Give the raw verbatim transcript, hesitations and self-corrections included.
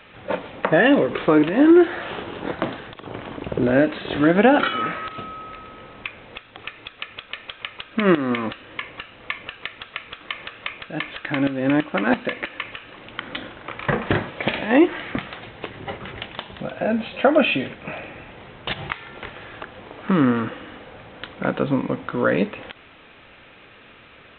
Okay, we're plugged in. Let's rev it up. Hmm. That's kind of anticlimactic. Okay. Let's troubleshoot. Hmm. That doesn't look great.